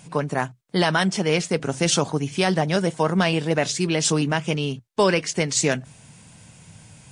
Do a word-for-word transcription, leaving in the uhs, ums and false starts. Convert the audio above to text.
contra. La mancha de este proceso judicial dañó de forma irreversible su imagen y, por extensión,